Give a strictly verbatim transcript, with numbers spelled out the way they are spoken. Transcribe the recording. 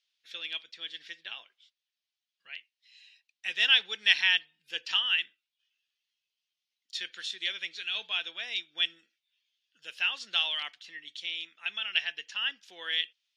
filling up with two hundred fifty dollars, right? And then I wouldn't have had the time to pursue the other things. And oh, by the way, when the one thousand dollars opportunity came, I might not have had the time for it